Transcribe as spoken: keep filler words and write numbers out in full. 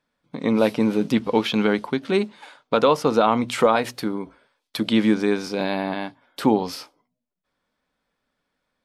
in like in the deep ocean very quickly. But also the army tries to to give you these uh, tools.